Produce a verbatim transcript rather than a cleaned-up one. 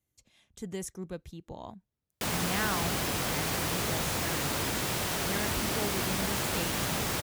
to this group of people. Now, there are people within the state